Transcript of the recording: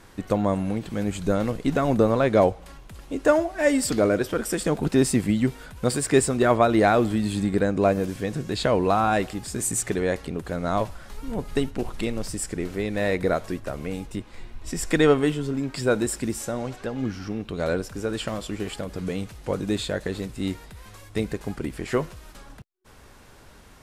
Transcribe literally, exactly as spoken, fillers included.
e toma muito menos dano e dá um dano legal. Então é isso, galera, espero que vocês tenham curtido esse vídeo. Não se esqueçam de avaliar os vídeos de Grand Line Adventure, deixar o like, você se inscrever aqui no canal. Não tem por que não se inscrever, né, gratuitamente. Se inscreva, veja os links da descrição e tamo junto, galera. Se quiser deixar uma sugestão também, pode deixar que a gente tenta cumprir, fechou?